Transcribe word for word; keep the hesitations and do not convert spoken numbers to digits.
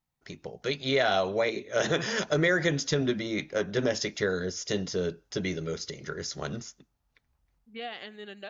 people. But yeah, white uh, Americans tend to be uh, domestic terrorists tend to to be the most dangerous ones. Yeah, and then another